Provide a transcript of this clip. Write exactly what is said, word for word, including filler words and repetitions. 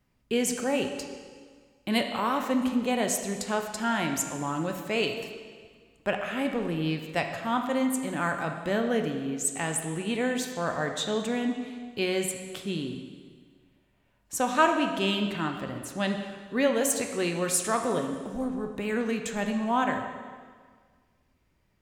is great, and it often can get us through tough times along with faith. But I believe that confidence in our abilities as leaders for our children is key. So how do we gain confidence when realistically we're struggling or we're barely treading water?